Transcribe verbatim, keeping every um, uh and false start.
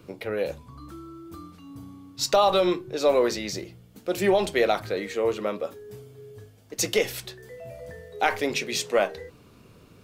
and career. Stardom is not always easy, but if you want to be an actor, you should always remember, it's a gift. Acting should be spread.